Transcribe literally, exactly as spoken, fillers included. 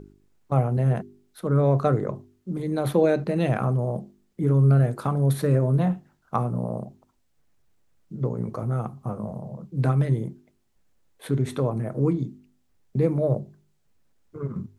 だからね、それはわかるよ。みんなそうやってね、あの、いろんなね、可能性をね、あの、どういうのかな、あの、ダメにする人はね、多い。でも、うん、